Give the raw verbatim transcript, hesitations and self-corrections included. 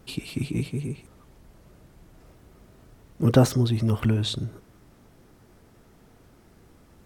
Und das muss ich noch lösen.